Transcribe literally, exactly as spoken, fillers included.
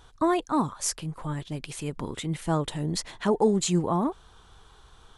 I ask, inquired Lady Theobald in fell tones, how old you are?